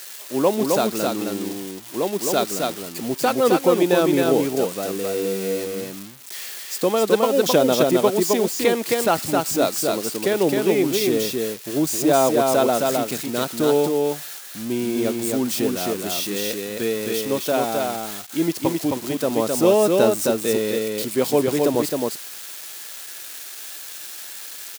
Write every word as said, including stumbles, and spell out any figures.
הוא לא מוצג לנו, הוא לא מוצג לנו, מוצג לנו כל מיני אמירות, אבל זאת אומרת, זה ברור שהנרטיב הרוסי הוא כן קצת מוצג, זאת אומרת, כן אומרים שרוסיה רוצה להרחיק את נאטו מהגבול שלה, ושבשנות ה... עם התפרקות ברית המועצות, אז כביכול ברית המועצות